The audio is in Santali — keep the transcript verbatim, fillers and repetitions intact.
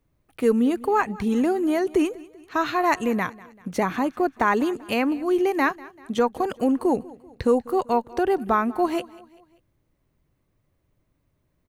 ᱠᱟᱹᱢᱤᱭᱟᱹ ᱠᱚᱣᱟᱜ ᱰᱷᱤᱞᱟᱹᱣ ᱧᱮᱞᱛᱮᱧ ᱦᱟᱦᱟᱲᱟᱜ ᱞᱮᱱᱟ ᱡᱟᱦᱟᱸᱭ ᱠᱚ ᱛᱟᱹᱞᱤᱢ ᱮᱢ ᱦᱩᱭ ᱞᱮᱱᱟ ᱡᱚᱠᱷᱚᱱ ᱩᱱᱠᱩ ᱴᱷᱟᱹᱣᱠᱟᱹ ᱚᱠᱛᱚ ᱨᱮ ᱵᱟᱝ ᱠᱚ ᱦᱮᱡ ᱾